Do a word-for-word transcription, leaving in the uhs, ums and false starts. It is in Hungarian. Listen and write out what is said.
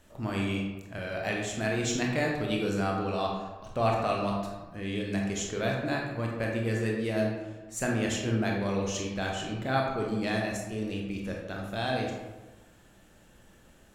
mai elismerés neked, hogy igazából a, a tartalmat jönnek és követnek, vagy pedig ez egy ilyen személyes önmegvalósítás inkább, hogy igen, ezt én építettem fel, és